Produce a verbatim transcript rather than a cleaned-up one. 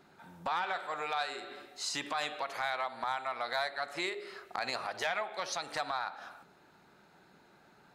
बालकहरूलाई सिपाही पठाएर मार्न लगाएका थिए अनि हजारौंको संख्यामा